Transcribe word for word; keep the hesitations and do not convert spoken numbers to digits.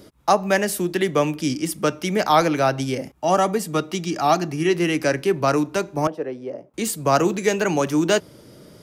अब मैंने सूतली बम की इस बत्ती में आग लगा दी है और अब इस बत्ती की आग धीरे धीरे करके बारूद तक पहुंच रही है। इस बारूद के अंदर मौजूद है